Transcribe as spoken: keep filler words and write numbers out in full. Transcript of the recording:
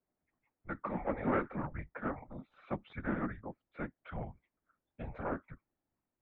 The company later became a subsidiary of Tectone Interactive.